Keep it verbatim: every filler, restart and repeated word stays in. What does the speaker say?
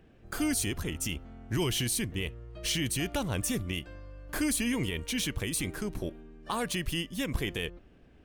科学配镜、弱视训练、视觉档案建立、科学用眼知识培训科普 ，R G P 验配的